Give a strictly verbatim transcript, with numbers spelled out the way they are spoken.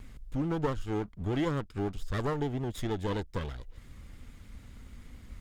Purnadas road, Gariahat road, southern Avenue ছিল জলের তলায়।